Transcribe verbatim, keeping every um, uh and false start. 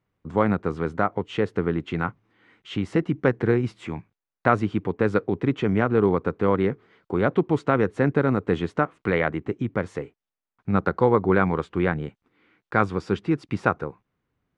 двойната звезда от шеста величина, шейсет и пет р Исциум. Тази хипотеза отрича Мядлеровата теория, която поставя центъра на тежестта в Плеядите и Персей. На такова голямо разстояние, казва същият списател,